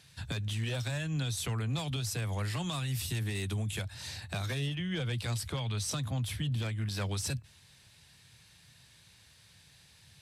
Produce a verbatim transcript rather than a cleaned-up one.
du R N sur le Nord de Sèvres. Jean-Marie Fievé est donc réélu avec un score de cinquante-huit virgule zéro sept.